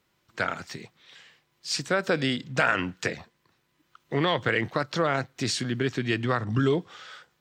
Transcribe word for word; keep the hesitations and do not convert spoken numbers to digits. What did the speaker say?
Si tratta di Dante, un'opera in quattro atti sul libretto di Edouard Blot,